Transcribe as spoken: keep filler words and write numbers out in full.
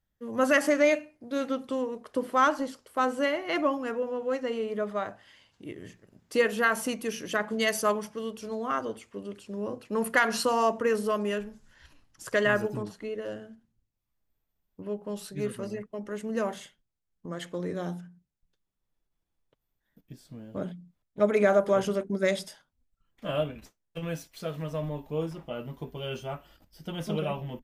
Mas essa ideia de, de tu, que tu fazes, isso que tu fazes é, é bom, é bom, uma boa ideia ir a va- ir- ter já sítios, já conheces alguns produtos num lado, outros produtos no outro, não ficarmos só presos ao mesmo. Se calhar vou Exatamente. conseguir, eh, vou conseguir fazer Exatamente. compras melhores, com mais qualidade. Isso mesmo. Olha, obrigada pela ajuda que me deste. Ah, amigo, também se precisares mais alguma coisa, pá, nunca poderei ajudar. Se também saber Ok. alguma